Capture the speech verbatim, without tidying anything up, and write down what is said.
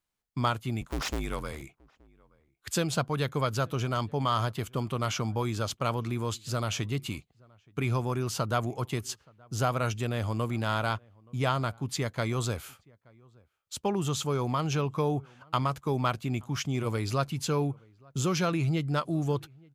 Martiny Kušnírovej. Chcem sa poďakovať za to, že nám pomáhate v tomto našom boji za spravodlivosť za naše deti. Prihovoril sa davu otec zavraždeného novinára Jána Kuciaka Jozef. Spolu so svojou manželkou a matkou Martiny Kušnírovej Zlaticou zožali hneď na úvod